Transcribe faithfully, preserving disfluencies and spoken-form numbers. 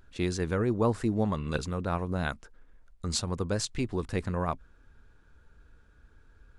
She is a very wealthy woman, there's no doubt of that, and some of the best people have taken her up.